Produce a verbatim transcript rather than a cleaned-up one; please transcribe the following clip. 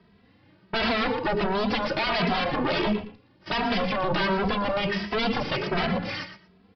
We hope that the meetings are at the way, something can be done within the next three to six months.